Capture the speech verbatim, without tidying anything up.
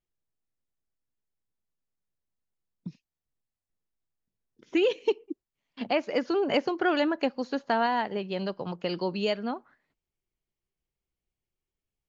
Sí, es, es un, es un problema que justo estaba leyendo, como que el gobierno,